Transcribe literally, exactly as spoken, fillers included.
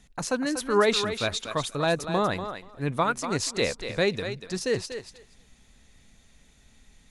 A sudden inspiration flashed across the lad's mind, and advancing a step, he bade them desist.